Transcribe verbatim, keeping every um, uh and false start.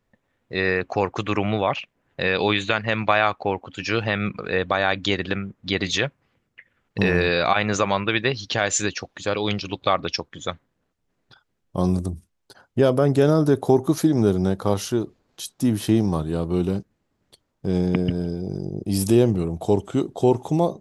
e, korku durumu var. E, o yüzden hem bayağı korkutucu hem e, bayağı gerilim gerici. Hmm, E, aynı zamanda bir de hikayesi de çok güzel, oyunculuklar da çok güzel. anladım. Ya ben genelde korku filmlerine karşı ciddi bir şeyim var ya böyle eee, izleyemiyorum. Korku korkuma